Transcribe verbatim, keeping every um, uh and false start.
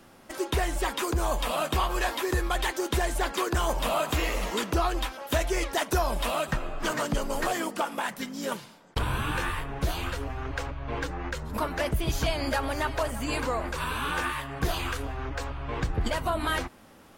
We don't forget that door. Nyongo nyongo where you come back in here. Competition, I'm on a zero. Level man.